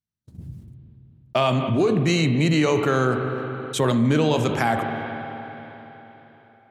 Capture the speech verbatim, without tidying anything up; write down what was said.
Um, would be mediocre, sort of middle of the pack